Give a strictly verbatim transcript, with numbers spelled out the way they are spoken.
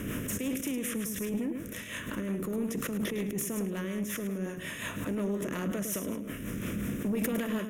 speak to you from Sweden. I'm going to conclude with some lines from a, an old ABBA song. We gotta have